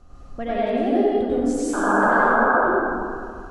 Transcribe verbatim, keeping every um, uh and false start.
What I really do is